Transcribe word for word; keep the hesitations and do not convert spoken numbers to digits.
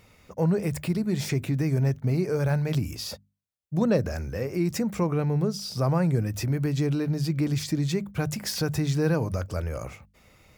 Onu etkili bir şekilde yönetmeyi öğrenmeliyiz. Bu nedenle eğitim programımız zaman yönetimi becerilerinizi geliştirecek pratik stratejilere odaklanıyor.